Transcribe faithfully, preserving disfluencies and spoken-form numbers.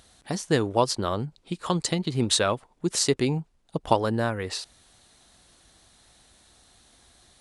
As there was none, he contented himself with sipping Apollinaris.